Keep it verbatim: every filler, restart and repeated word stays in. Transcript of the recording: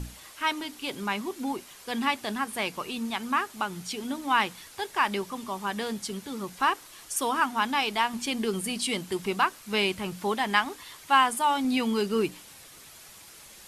hai mươi kiện máy hút bụi, gần hai tấn hạt dẻ có in nhãn mác bằng chữ nước ngoài, tất cả đều không có hóa đơn chứng từ hợp pháp. Số hàng hóa này đang trên đường di chuyển từ phía Bắc về thành phố Đà Nẵng và do nhiều người gửi